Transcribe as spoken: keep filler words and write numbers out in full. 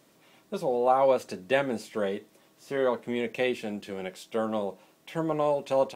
This will allow us to demonstrate serial communication to an external terminal, teletype